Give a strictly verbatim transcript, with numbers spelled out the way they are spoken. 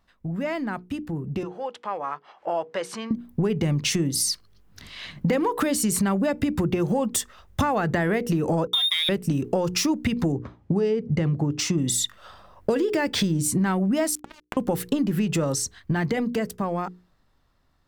where na people dey hold power or person wey dem choose. Democracies na where people dey hold power directly or indirectly or through people wey dem go choose. Oligarchies na where group of individuals na dem get power